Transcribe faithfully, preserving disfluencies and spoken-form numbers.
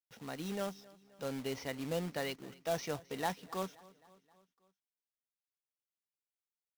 marinos, donde se alimenta de crustáceos pelágicos